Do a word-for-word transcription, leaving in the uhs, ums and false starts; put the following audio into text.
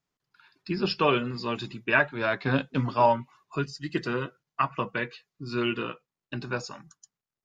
Dieser Stollen sollte die Bergwerke im Raum Holzwickede-Applerbeck-Sölde entwässern.